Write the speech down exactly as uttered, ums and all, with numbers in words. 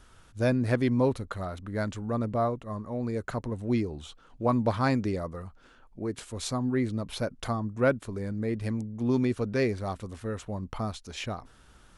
Then heavy motor cars began to run about on only a couple of wheels, one behind the other, which for some reason upset Tom dreadfully and made him gloomy for days after the first one passed the shop.